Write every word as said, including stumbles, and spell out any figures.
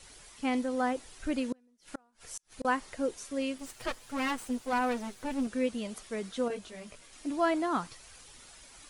Candlelight, pretty women's frocks, black coat sleeves, cut grass and flowers are good ingredients for a joy drink, and why not?